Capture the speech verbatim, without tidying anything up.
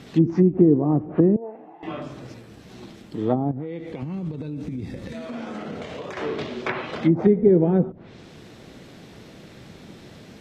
किसी के वास्ते राहें कहाँ बदलती है, किसी के वास्ते